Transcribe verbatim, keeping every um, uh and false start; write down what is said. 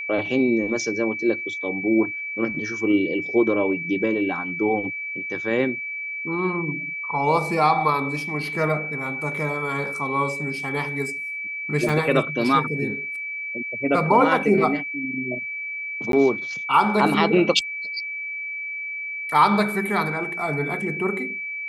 رايحين مثلا زي ما قلت لك في اسطنبول، نروح نشوف ال- الخضره والجبال اللي عندهم، انت فاهم. امم خلاص يا عم، ما عنديش مشكلة. يبقى انت كده معايا. خلاص مش هنحجز مش انت كده هنحجز في اقتنعت الشركة دي. انت كده طب بقول اقتنعت لك ايه بان بقى، احنا نقول. عندك اهم حاجه انت. فكرة عندك فكرة عن الأكل عن الأكل التركي؟